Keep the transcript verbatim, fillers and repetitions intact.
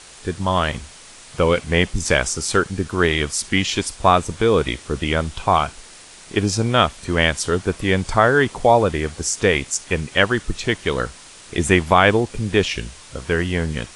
mind, though it may possess a certain degree of specious plausibility for the untaught, it is enough to answer that the entire equality of the states in every particular is a vital condition of their union.